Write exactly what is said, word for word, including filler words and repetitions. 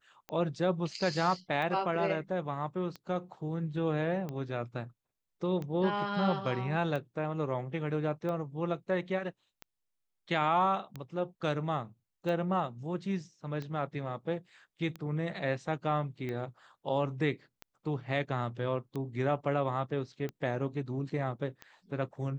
और जब उसका जहाँ पैर बाप पड़ा रे। रहता है वहां पे उसका खून जो है वो जाता है। तो वो हाँ कितना हाँ हाँ। बढ़िया लगता है, मतलब रोंगटे खड़े हो जाते हैं, और वो लगता है कि यार क्या, मतलब कर्मा, कर्मा वो चीज समझ में आती है वहां पे कि तूने ऐसा काम किया, और देख तू है कहाँ पे, और तू गिरा पड़ा वहां पे उसके पैरों के धूल के यहाँ पे, तेरा खून